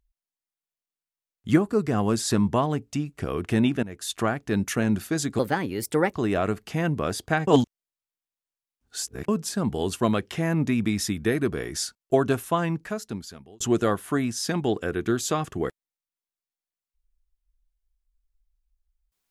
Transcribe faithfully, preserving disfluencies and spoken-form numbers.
Yokogawa's symbolic decode can even extract and trend physical values directly out of CAN bus packages. Load symbols from a CAN D B C database or define custom symbols with our free symbol editor software.